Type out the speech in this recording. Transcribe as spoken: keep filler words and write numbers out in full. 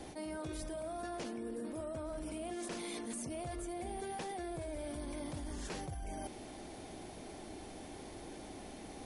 Что любовь есть на свете.